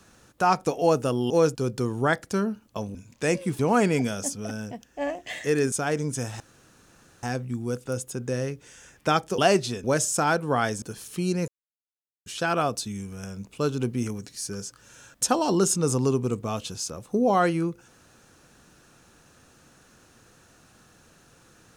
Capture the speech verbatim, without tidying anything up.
Doctor or the or the director. Oh, thank you for joining us, man. It is exciting to have you with us today. Doctor Legend, West Side Rising, the Phoenix. Shout out to you, man. Pleasure to be here with you, sis. Tell our listeners a little bit about yourself. Who are you?